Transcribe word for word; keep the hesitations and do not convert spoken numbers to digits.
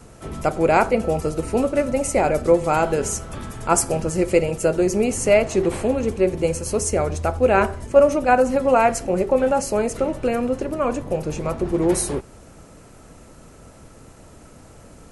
Da Apurá tem contas do Fundo Previdenciário aprovadas. As contas referentes a dois mil e sete do Fundo de Previdência Social de Itapurá foram julgadas regulares com recomendações pelo Pleno do Tribunal de Contas de Mato Grosso.